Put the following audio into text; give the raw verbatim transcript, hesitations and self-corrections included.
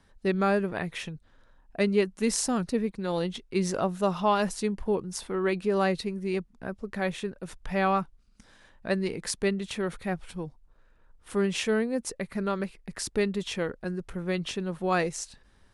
their mode of action, and yet this scientific knowledge is of the highest importance for regulating the application of power and the expenditure of capital, for ensuring its economic expenditure and the prevention of waste.